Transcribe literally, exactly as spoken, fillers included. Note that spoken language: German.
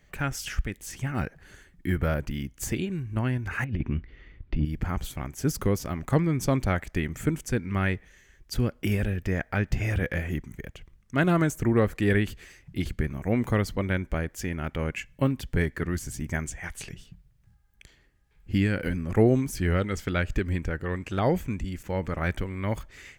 Podcast-Spezial über die zehn neuen Heiligen, die Papst Franziskus am kommenden Sonntag, dem fünfzehnten Mai, zur Ehre der Altäre erheben wird. Mein Name ist Rudolf Gehrig, ich bin Rom-Korrespondent bei C N A Deutsch und begrüße Sie ganz herzlich. Hier in Rom, Sie hören es vielleicht im Hintergrund, laufen die Vorbereitungen noch.